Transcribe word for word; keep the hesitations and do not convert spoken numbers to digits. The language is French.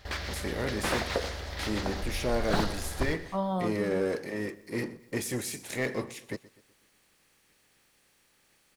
C'est un des sites qui est les plus chers à aller visiter Oh, et, dommage. euh, et, et, et c'est aussi très occupé.